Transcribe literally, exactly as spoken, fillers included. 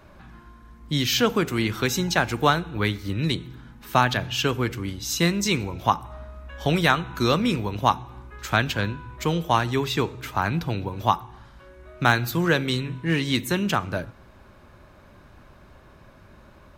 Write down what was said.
以社会主义核心价值观为引领，发展社会主义先进文化，弘扬革命文化，传承中华优秀传统文化，满足人民日益增长的